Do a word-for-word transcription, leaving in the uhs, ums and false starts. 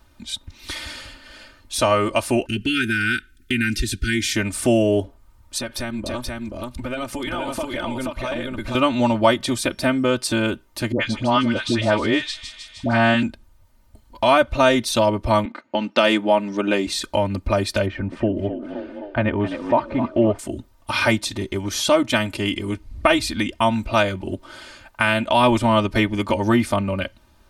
So I thought I'll buy that in anticipation for September. September. But then I thought, you know, I thought, I'm going to play it because I don't want to wait till September to, to get some time and see how it is. And I played Cyberpunk on day one release on the PlayStation four, and it was fucking awful. I hated it. It was so janky. It was basically unplayable, and I was one of the people that got a refund on it.